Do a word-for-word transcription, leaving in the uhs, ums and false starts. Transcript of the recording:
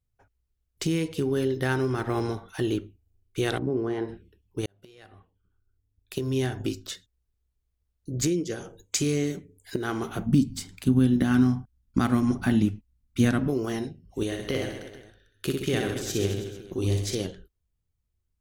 Tye ki wel dano maromo alip pyerabongwen wiya abiro ki mia abic. Jinja tye namba abic ki wel dano maromo alip pyerabongwen wiya adek ki pyerabicel wiya acel.